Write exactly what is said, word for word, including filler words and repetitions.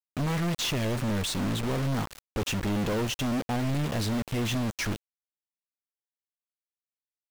A moderate share of nursing is well enough, but should be indulged in only as an occasional treat.